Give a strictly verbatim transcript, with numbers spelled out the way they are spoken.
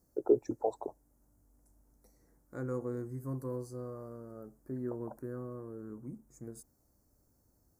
D'accord, tu penses quoi? Alors, euh, vivant dans un pays européen, euh, oui, je me